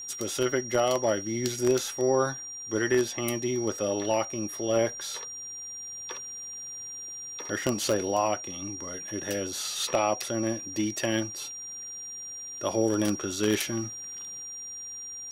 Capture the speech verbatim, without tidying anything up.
specific job I've used this for, but it is handy with a locking flex. I shouldn't say locking, but it has stops in it, detents, to hold it in position.